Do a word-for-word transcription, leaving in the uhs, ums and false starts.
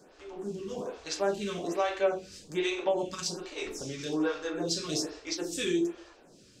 It's like, you know, it's like uh, giving a bottle of pass to the kids. I mean, they will, they will never say no. It's a, it's a food